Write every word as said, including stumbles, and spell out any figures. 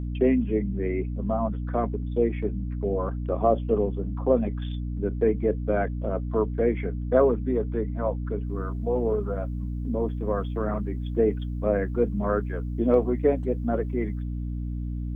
changing the amount of compensation for the hospitals and clinics that they get back uh, per patient. That would be a big help because we're lower than most of our surrounding states by a good margin. You know, if we can't get Medicaid